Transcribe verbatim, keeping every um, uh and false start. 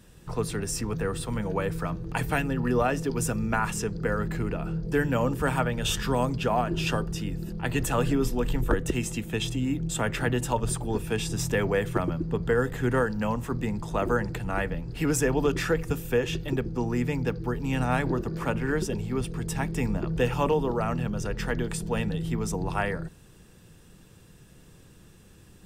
closer to see what they were swimming away from. I finally realized it was a massive barracuda. They're known for having a strong jaw and sharp teeth. I could tell he was looking for a tasty fish to eat, so I tried to tell the school of fish to stay away from him. But barracuda are known for being clever and conniving. He was able to trick the fish into believing that Brittany and I were the predators and he was protecting them. They huddled around him as I tried to explain that he was a liar.